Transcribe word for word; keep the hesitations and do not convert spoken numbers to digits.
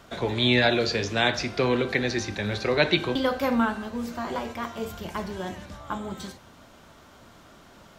comida, los snacks y todo lo que necesita nuestro gatico. Y lo que más me gusta de Laika es que ayudan a muchos